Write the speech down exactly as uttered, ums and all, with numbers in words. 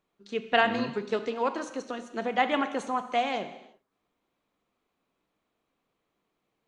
Que pra mim, Uhum. porque eu tenho outras questões, na verdade é uma questão até